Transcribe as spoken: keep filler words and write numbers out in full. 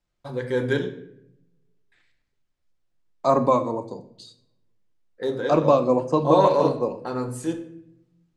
واحدة كده دل. أربع غلطات. ايه ده، ايه أربع الأرض؟ غلطات بأربع حروف اه اه غلط. انا نسيت.